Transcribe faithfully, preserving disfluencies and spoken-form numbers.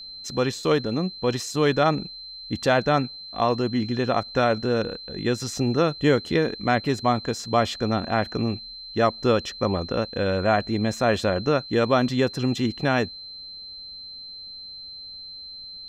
Barış Soydan'ın Barış Soydan içeriden aldığı bilgileri aktardığı yazısında diyor ki Merkez Bankası Başkanı Erkan'ın yaptığı açıklamada, e, verdiği mesajlarda yabancı yatırımcıyı ikna